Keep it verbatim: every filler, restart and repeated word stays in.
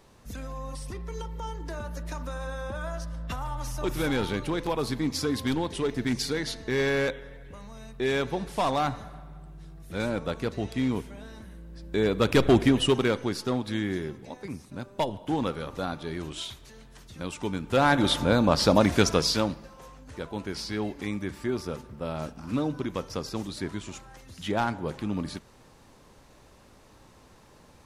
Muito bem, minha gente, oito horas e vinte e seis minutos, oito e vinte e seis. É, é, vamos falar é, daqui a pouquinho é, daqui a pouquinho sobre a questão de... Ontem, né, pautou, na verdade, aí os, né, os comentários, né, essa manifestação que aconteceu em defesa da não privatização dos serviços de água aqui no município.